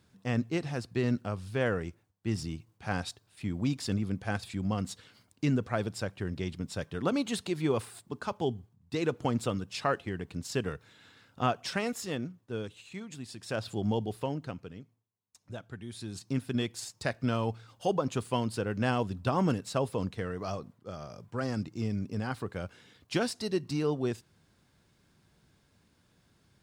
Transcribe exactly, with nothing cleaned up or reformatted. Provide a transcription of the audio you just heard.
And it has been a very busy past few weeks and even past few months in the private sector engagement sector. Let me just give you a, f- a couple data points on the chart here to consider. Uh, Transsion, the hugely successful mobile phone company that produces Infinix, Tecno, a whole bunch of phones that are now the dominant cell phone carrier uh, uh, brand in, in Africa, just did a deal with